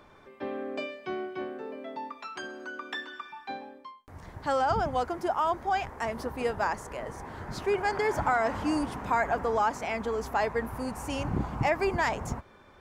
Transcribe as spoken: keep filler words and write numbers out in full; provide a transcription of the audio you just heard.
Hello and welcome to On Point. I'm Sofia Vasquez. Street vendors are a huge part of the Los Angeles vibrant food scene every night.